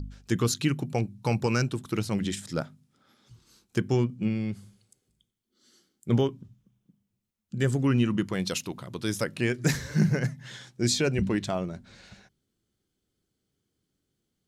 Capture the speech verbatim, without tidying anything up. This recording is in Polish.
tylko z kilku komponentów, które są gdzieś w tle. Typu, mm, no bo ja w ogóle nie lubię pojęcia sztuka, bo to jest takie, to jest średnio policzalne.